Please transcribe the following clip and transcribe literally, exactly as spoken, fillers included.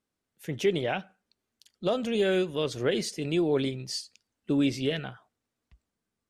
Virginia, Landrieu was raised in New Orleans, Louisiana.